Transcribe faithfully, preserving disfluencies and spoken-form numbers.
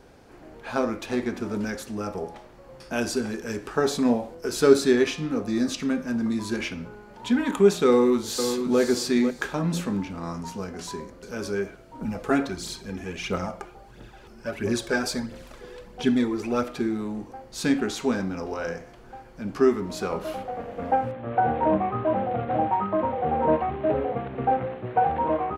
how to take it to the next level as a, a personal association of the instrument and the musician. Jimmy D'Acquisto's legacy comes from John's legacy as a, an apprentice in his shop. After his passing, Jimmy was left to sink or swim in a way and prove himself.